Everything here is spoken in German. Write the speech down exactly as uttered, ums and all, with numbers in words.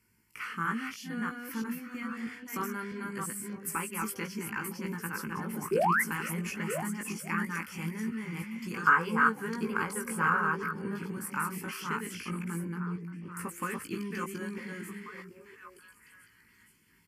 Familien, sondern es zweigt sich gleich in der ersten Generation auf. Es gibt die zwei Halbschwestern, die sich gar nicht kennen. Die eine wird eben als Sklavin in die U S A verschifft und man verfolgt eben diese